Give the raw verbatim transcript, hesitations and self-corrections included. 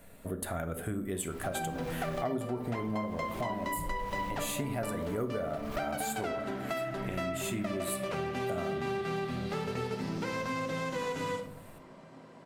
over time of who is your customer. I was working with one of our clients, and she has a yoga uh, store, and she was